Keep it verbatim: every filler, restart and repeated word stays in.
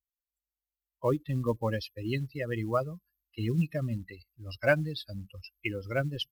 Hoy tengo por experiencia averiguado que únicamente los grandes santos y los grandes